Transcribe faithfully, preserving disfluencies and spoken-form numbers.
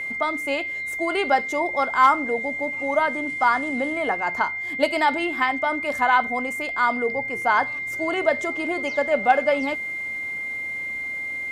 Pump से स्कूली बच्चों और आम लोगों को पूरा दिन पानी मिलने लगा था, लेकिन अभी हैंडपंप के खराब होने से आम लोगों के साथ स्कूली बच्चों की भी दिक्कतें बढ़ गई हैं।